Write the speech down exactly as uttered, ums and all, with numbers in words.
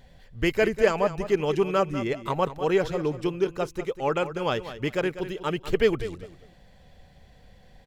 বেকারিতে আমার দিকে নজর না দিয়ে আমার পরে আসা লোকজনদের কাছ থেকে অর্ডার নেওয়ায় বেকারের প্রতি আমি ক্ষেপে উঠেছিলাম।